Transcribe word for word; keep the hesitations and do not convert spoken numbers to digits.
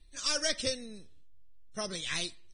I reckon probably eight.